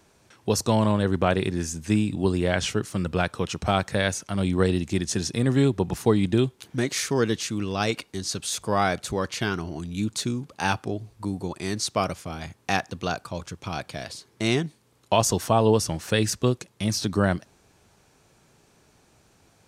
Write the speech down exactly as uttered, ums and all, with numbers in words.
What's going on, everybody? It is the Willie Ashford from the Black Culture Podcast. I know you're ready to get into this interview, but before you do, make sure that you like and subscribe to our channel on YouTube, Apple, Google, and Spotify at the Black Culture Podcast. And also follow us on Facebook, Instagram,